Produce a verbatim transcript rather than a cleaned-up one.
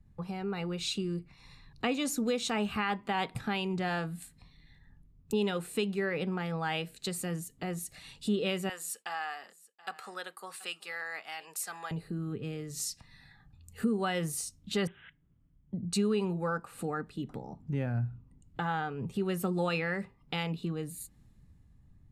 him. I wish you, I just wish I had that kind of, you know, figure in my life, just as, as he is as a, a political figure and someone who is, who was just doing work for people. Yeah. Um, he was a lawyer and he was